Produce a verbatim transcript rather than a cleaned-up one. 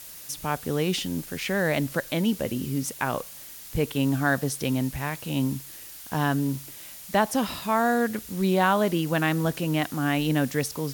population for sure. And for anybody who's out picking, harvesting, and packing, um, that's a hard reality when I'm looking at my, you know, Driscoll's